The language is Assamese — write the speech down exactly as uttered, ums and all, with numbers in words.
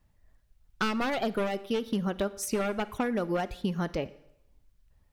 আমাৰ এগৰাকীয়ে সিহঁতক চিঞৰ বাখৰ লগোৱাত সিহঁতে